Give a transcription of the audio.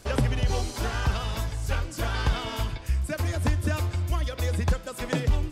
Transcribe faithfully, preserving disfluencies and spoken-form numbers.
Just give me the boom cha, cha cha. Say blaze it up, why you blaze it up? Just give me the boom